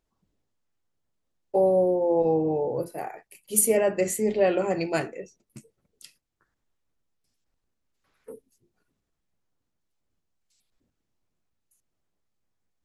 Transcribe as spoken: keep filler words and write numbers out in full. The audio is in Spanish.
O, o sea, ¿qué quisieras decirle a los animales?